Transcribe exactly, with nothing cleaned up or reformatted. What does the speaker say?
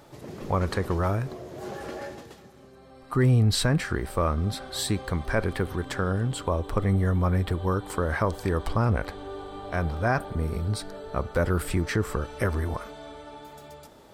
Want to take a ride? Green Century funds seek competitive returns while putting your money to work for a healthier planet. And that means a better future for everyone.